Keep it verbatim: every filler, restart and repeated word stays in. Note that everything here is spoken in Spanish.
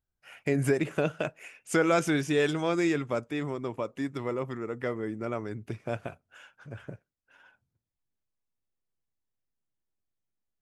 En serio, solo asocié el mono y el Fatih. Mono Fatih fue lo primero que me vino a la mente.